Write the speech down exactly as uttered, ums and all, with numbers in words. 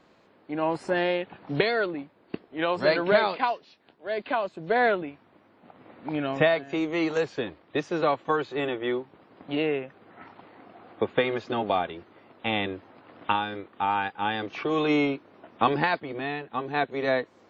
You know what I'm saying? Barely. You know what I'm saying? The red couch. Red couch, barely. You know. Tag T V, listen. This is our first interview. Yeah. For Famous Nobody. And I'm I I am truly I'm happy, man. I'm happy that